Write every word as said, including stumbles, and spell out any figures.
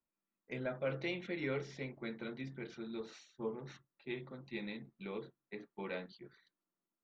En la parte inferior se encuentran dispersos los soros que contienen los esporangios.